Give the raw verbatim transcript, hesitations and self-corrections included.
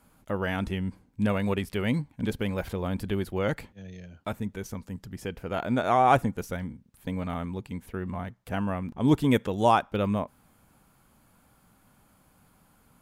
around him knowing what he's doing and just being left alone to do his work. Yeah, yeah. I think there's something to be said for that. And I think the same thing when I'm looking through my camera. I'm, I'm looking at the light, but I'm not